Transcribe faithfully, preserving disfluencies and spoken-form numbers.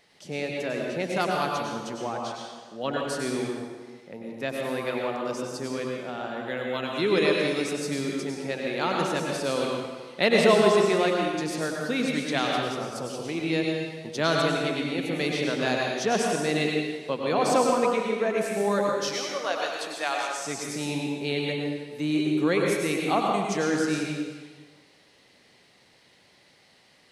Can't, uh, you can't stop watching once you watch one or two, and you're definitely going to want to listen to it. Uh, you're going to want to view it after you listen to Tim Kennedy on this episode. And as always, if you like what you just heard, please reach out to us on social media. And John's going to give you the information on that in just a minute. But we also want to get you ready for June eleventh, two thousand sixteen in the great state of New Jersey.